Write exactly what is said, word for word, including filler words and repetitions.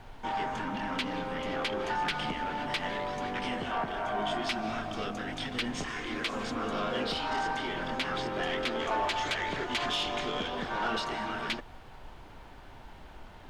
Understand